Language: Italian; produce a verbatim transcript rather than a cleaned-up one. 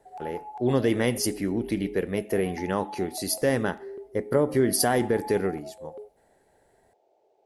Uno dei mezzi più utili per mettere in ginocchio il sistema è proprio il cyberterrorismo.